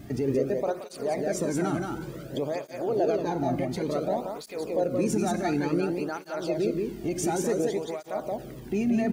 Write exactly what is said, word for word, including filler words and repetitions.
Jail गए थे, परंतु गैंग का सरगना जो है वो लगातार वांटेड चल रहा था। उसके ऊपर बीस हजार का इनामी इनाम भी एक साल से घोषित हुआ था। टीम ने